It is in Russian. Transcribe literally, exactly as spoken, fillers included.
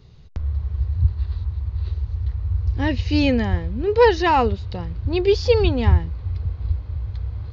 афина ну пожалуйста не беси меня